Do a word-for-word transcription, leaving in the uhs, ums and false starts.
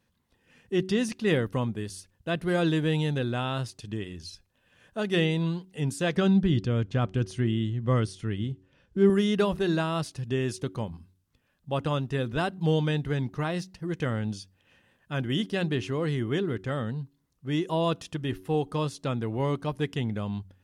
It is clear from this that we are living in the last days. Again, in Second Peter chapter three, verse three, we read of the last days to come. But until that moment when Christ returns, and we can be sure he will return, we ought to be focused on the work of the kingdom